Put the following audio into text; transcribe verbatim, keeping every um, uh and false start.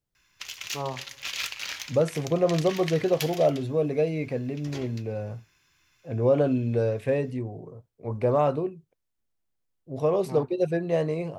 اه. بس فكنا بنظبط زي كده خروج على الاسبوع اللي جاي. يكلمني ال- الولا الفادي و- والجماعه دول، وخلاص لو اه. كده فهمني يعني ايه.